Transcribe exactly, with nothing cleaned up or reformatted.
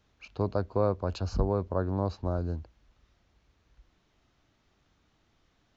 что такое почасовой прогноз на день